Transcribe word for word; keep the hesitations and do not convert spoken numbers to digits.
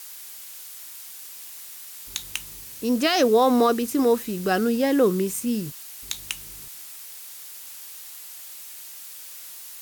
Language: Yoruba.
Ǹjẹ́ ìwọ mọ ibi tí mo fi ìgbànú yẹ́lò mi sí?